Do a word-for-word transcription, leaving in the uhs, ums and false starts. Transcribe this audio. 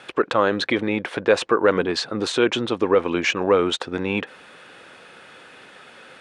Desperate times give need for desperate remedies, and the surgeons of the Revolution rose to the need.